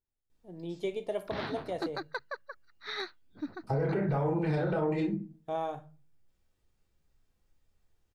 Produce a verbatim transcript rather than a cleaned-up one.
नीचे की तरफ का मतलब कैसे? अगर कि डाउन है ना, डाउन हिल। हाँ।